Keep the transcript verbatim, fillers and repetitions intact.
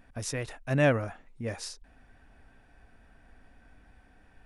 I said, "An error, yes."